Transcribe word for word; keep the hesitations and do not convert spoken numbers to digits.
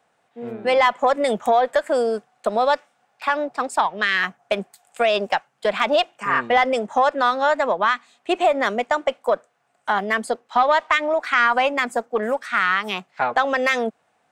เวลาโพสต์หนึ่งโพสต์ก็คือสมมติว่าทั้งทั้งสองมาเป็นเฟรนด์กับจุฑาทิพย์เวลาหนึ่งโพสต์น้องก็จะบอกว่าพี่เพนน่ะไม่ต้องไปกดนามสกุลเพราะว่าตั้งลูกค้าไว้นามสกุลลูกค้าไงต้องมานั่ง